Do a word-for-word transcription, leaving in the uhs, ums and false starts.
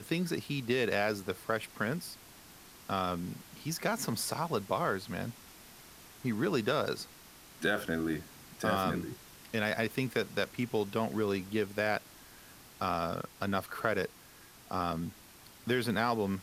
the things that he did as the Fresh Prince, um, he's got some solid bars, man. He really does. Definitely, definitely. Um, and I, I think that, that people don't really give that uh, enough credit. Um, there's an album